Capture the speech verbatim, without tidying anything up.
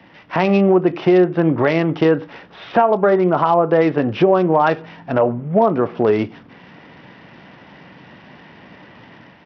hanging with the kids and grandkids, celebrating the holidays, enjoying life, and a wonderfully